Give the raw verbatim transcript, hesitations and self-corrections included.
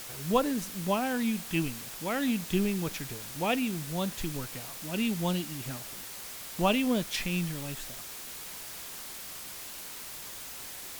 What is, why are you doing it? Why are you doing what you're doing? Why do you want to work out? Why do you want to eat healthy? Why do you want to change your lifestyle?